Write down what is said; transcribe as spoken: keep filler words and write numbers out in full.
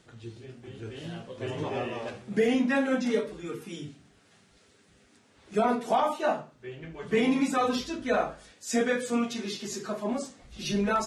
Beyinden önce yapılıyor fiil. Yani tuhaf ya. Beynimize alıştık ya. Sebep sonuç ilişkisi kafamız jimnastik.